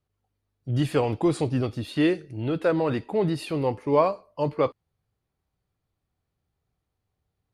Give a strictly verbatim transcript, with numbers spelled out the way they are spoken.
Différentes causes sont identifiées, notamment les conditions d'emploi, emploi